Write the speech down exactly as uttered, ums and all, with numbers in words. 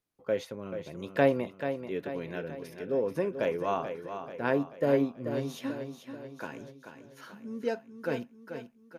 紹介してもらうのがにかいめっていうところになるんですけど、前回はだいたいにひゃっかい、さんびゃっかい